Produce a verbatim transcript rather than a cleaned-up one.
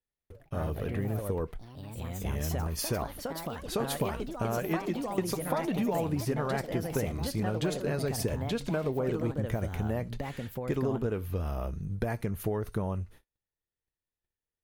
of Adrena Thorpe and, and myself. So it's fun. So it's fun. Uh, it, it, it's fun to do all of these interactive things. You know, just as I said, just another way that we can kind of connect, get a little bit of uh, back and forth going.